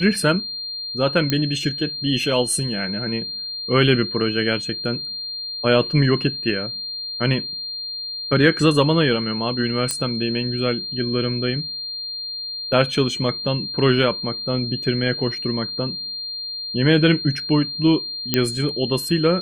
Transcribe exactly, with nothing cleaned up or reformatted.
Verirsem zaten beni bir şirket bir işe alsın yani. Hani öyle bir proje gerçekten hayatımı yok etti ya. Hani karıya kıza zaman ayıramıyorum abi. Üniversitemdeyim, en güzel yıllarımdayım. Ders çalışmaktan, proje yapmaktan, bitirmeye koşturmaktan. Yemin ederim üç boyutlu yazıcı odasıyla